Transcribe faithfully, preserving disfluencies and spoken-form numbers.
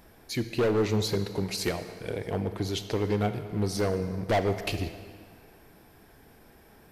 Se o que é hoje um centro comercial é uma coisa extraordinária, mas é um dado adquirido.